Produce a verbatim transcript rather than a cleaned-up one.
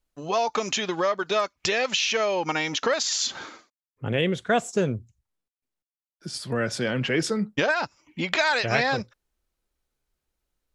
Welcome to the Rubber Duck Dev Show. My name's Chris. My name is Creston. This is where I say I'm Jason. Yeah, you got it, exactly. Man.